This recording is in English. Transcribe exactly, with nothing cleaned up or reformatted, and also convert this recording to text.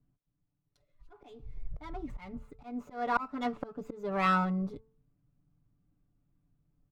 Okay, that makes sense. And so it all kind of focuses around